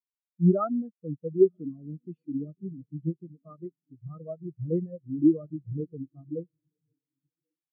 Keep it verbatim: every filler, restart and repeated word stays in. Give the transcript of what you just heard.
Iran में संसदीय चुनावों के शुरुआती नतीजों के मुताबिक सुधारवादी धड़े ने रूढ़िवादी धड़े के मुकाबले